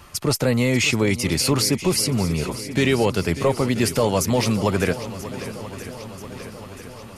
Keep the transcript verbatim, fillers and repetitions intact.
распространяющего эти ресурсы по всему миру. Перевод этой проповеди стал возможен благодаря